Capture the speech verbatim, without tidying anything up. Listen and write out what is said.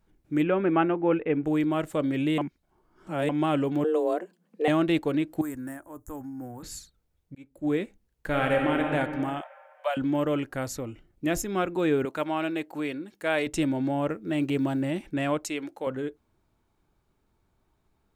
Milome manogol e mbui mar familia malo moluor ne ondiko ni Queen ne otho mos gi kwe kare mar dak ma Balmoral Castle. Nyasi mar goyo erokamano ne Queen ka itimo mor ne ngimane ne otim kod